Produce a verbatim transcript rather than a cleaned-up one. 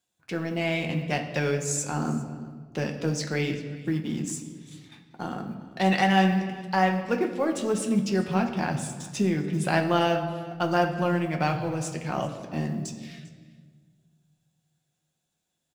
Renee and get those um, the, those great freebies. Um, and and I'm I'm looking forward to listening to your podcast too, because I love I love learning about holistic health and